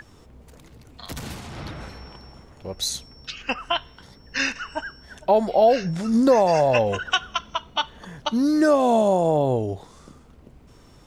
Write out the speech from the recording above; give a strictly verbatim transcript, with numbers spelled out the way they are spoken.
Whoops. um, oh, no! No!